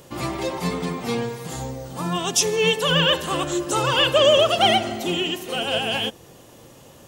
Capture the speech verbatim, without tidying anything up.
Agitata da dolenti freddi